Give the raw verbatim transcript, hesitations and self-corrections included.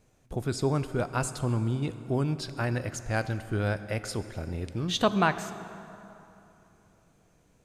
Professorin für Astronomie und eine Expertin für Exoplaneten. Stopp, Max.